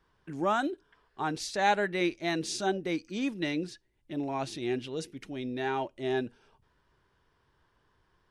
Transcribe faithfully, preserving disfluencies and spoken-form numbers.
run on Saturday and Sunday evenings in Los Angeles between now and